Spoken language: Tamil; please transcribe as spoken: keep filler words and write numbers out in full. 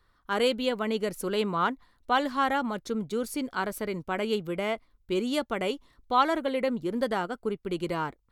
அரேபிய வணிகர் சுலைமான், பல்ஹாரா மற்றும் ஜுர்ஸின் அரசரின் படையை விட பெரிய படை பாலர்களிடம் இருந்ததாகக் குறிப்பிடுகிறார்.